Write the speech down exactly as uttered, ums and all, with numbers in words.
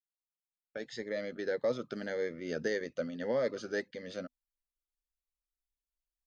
Päikesekreemi pidev kasutamine võib viia D-vitamiini vaeguse tekkimiseni.